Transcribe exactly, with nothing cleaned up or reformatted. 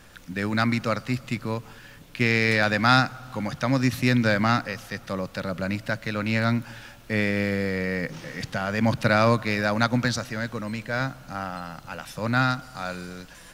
de un ámbito artístico que además, como estamos diciendo, además, excepto los terraplanistas que lo niegan, eh, está demostrado que da una compensación económica a, a la zona, al,